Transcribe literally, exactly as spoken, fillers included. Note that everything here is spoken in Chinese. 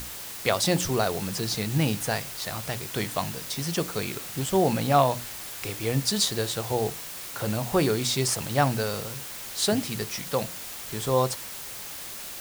表现出来我们这些内在想要带给对方的，其实就可以了。比如说我们要给别人支持的时候，可能会有一些什么样的身体的举动，比如说